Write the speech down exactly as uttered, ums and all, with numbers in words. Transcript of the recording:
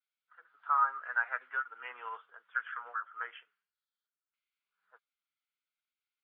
took some time, and I had to go to the manuals and search for more information.